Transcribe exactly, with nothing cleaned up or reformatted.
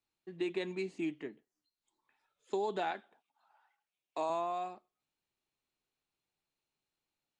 they can be seated, so that uh,